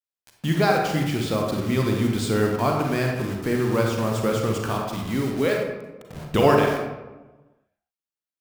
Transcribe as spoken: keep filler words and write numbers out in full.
You gotta treat yourself to the meal that you deserve on demand from your favorite restaurants. Restaurants come to you with DoorDash.